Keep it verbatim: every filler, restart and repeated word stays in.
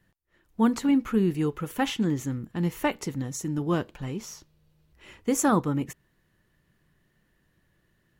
Want to improve your professionalism and effectiveness in the workplace? This album ex-